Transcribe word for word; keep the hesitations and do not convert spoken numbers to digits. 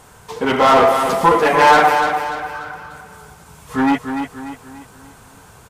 and about a foot and a half for each.